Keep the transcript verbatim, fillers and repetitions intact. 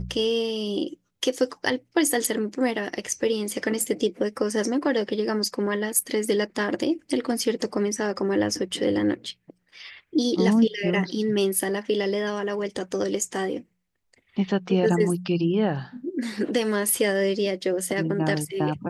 que, que fue al, pues, al ser mi primera experiencia con este tipo de cosas. Me acuerdo que llegamos como a las tres de la tarde, el concierto comenzaba como a las ocho de la noche y la Ay, fila era Dios, inmensa, la fila le daba la vuelta a todo el estadio. esa tía era Entonces, muy querida, demasiado diría yo, o sea, la contarse verdad.